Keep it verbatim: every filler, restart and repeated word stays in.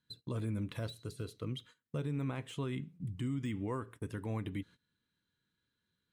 letting them test the systems, letting them actually do the work that they're going to be